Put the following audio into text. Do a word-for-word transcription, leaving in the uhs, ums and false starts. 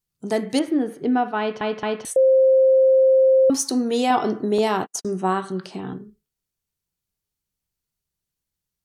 und dein Business immer weiter, weiter kommst du mehr und mehr zum wahren Kern.